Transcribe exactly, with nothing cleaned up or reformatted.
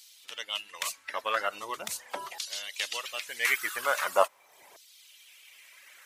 උඩට ගන්නවා. කපලා ගන්නකොට කැපුවට පස්සේ මේකේ කිසිම